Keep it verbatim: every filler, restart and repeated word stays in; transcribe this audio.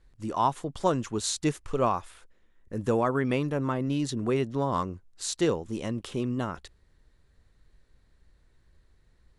The awful plunge was stiff put off, and though I remained on my knees and waited long, still the end came not.